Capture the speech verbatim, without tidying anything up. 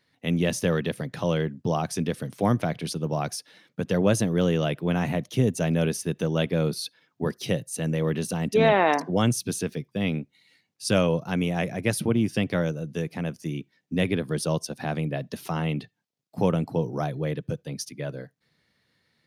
And yes, there were different colored blocks and different form factors of the blocks, but there wasn't really like when I had kids, I noticed that the Legos were kits and they were designed to make Yeah. one specific thing. So, I mean, I, I guess what do you think are the, the kind of the negative results of having that defined quote unquote right way to put things together?